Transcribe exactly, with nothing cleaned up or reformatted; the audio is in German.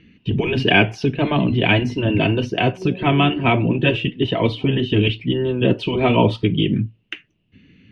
Die Bundesärztekammer und die einzelnen Landesärztekammern haben unterschiedlich ausführliche Richtlinien dazu herausgegeben.